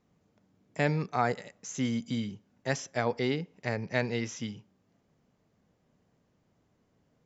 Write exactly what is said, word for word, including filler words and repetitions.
M I C E S L A and N A C